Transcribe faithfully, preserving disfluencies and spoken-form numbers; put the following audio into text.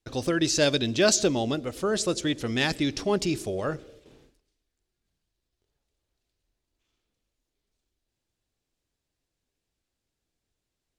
Article thirty-seven in just a moment, but first let's read from Matthew twenty-four.